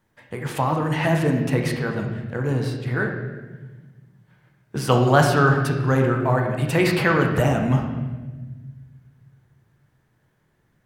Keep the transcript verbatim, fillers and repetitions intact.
That your Father in heaven takes care of them. There it is. Did you hear it? This is a lesser to greater argument. He takes care of them.